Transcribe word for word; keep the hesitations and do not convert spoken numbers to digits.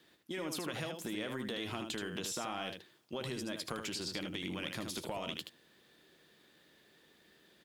you know, and sort of help the everyday hunter decide what his next purchase is going to be when it comes to quality.